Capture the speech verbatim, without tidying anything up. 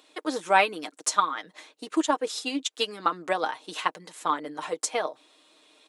It was raining at the time. He put up a huge gingham umbrella he happened to find in the hotel.